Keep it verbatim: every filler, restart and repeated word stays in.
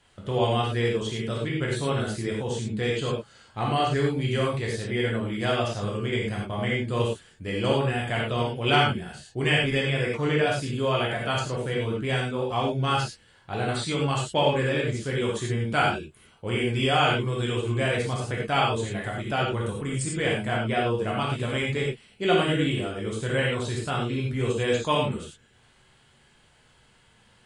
mató a más de doscientas mil personas y dejó sin techo a más de un millón que se vieron obligadas a dormir en campamentos de lona, cartón o láminas. Una epidemia de cólera siguió a la catástrofe, golpeando aún más a la nación más pobre del hemisferio occidental. Hoy en día, algunos de los lugares más afectados en la capital, Puerto Príncipe, han cambiado dramáticamente y la mayoría de los terrenos están limpios de escombros.